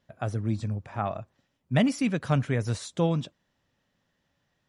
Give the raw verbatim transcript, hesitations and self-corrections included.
as a regional power. Many see the country as a staunch